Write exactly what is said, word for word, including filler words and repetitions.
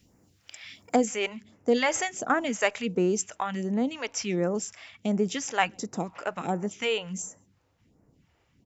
As in, the lessons aren't exactly based on the learning materials and they just like to talk about other things.